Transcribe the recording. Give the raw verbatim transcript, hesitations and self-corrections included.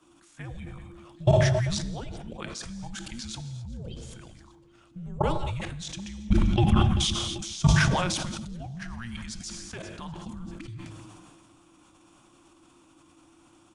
Failure. Luxury is likewise in most cases a moral failure. Morality has to do with others. The social aspect of luxury is its effect on others.